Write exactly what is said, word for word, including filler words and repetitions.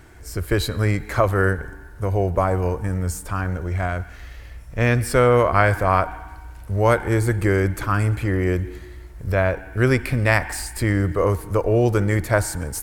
sufficiently cover the whole Bible in this time that we have. And so I thought, what is a good time period that really connects to both the Old and New Testaments?